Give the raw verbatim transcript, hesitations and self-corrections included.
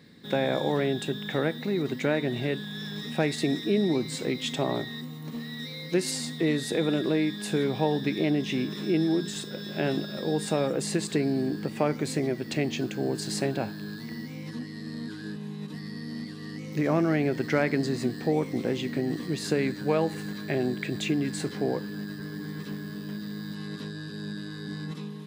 They are oriented correctly with the dragon head facing inwards each time. This is evidently to hold the energy inwards and also assisting the focusing of attention towards the centre. The honouring of the dragons is important as you can receive wealth and continued support.